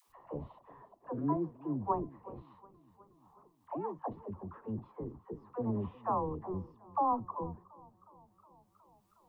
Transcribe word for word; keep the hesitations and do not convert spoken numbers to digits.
fish, but mostly whitefish. They are such little creatures that swim in a shoal and sparkle